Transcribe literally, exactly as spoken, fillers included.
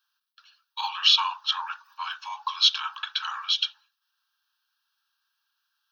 All her songs are written by vocalist and guitarist.